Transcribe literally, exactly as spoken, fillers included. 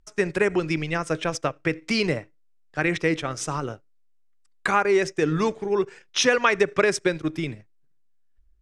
te întreb în dimineața aceasta pe tine, care ești aici în sală, care este lucrul cel mai de preț pentru tine?